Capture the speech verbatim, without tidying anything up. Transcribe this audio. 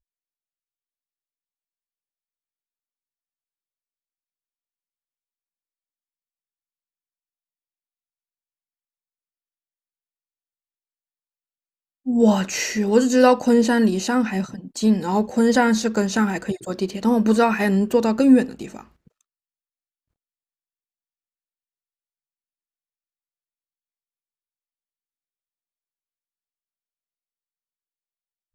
我去，我只知道昆山离上海很近，然后昆山是跟上海可以坐地铁，但我不知道还能坐到更远的地方。